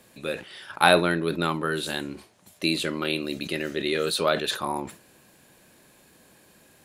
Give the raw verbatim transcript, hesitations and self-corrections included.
but I learned with numbers, and these are mainly beginner videos, so I just call them